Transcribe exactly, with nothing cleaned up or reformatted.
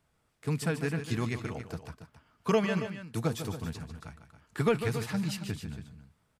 경찰들은 기록에 글을 없었다. 그러면 누가 주도권을 잡을까요? 그걸 계속 상기시켜주는